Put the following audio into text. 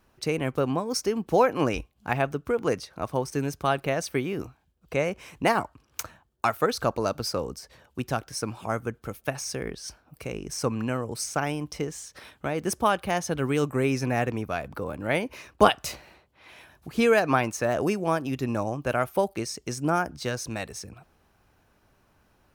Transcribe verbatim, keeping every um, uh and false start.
entertainer, but most importantly, I have the privilege of hosting this podcast for you. Okay? Now, our first couple episodes, we talked to some Harvard professors, okay, some neuroscientists, right? This podcast had a real Grey's Anatomy vibe going, right? But here at Mindset, we want you to know that our focus is not just medicine.